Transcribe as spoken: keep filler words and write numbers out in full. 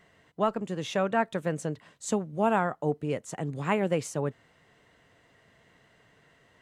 Welcome to the show, Doctor Vincent. So what are opiates and why are they so addictive?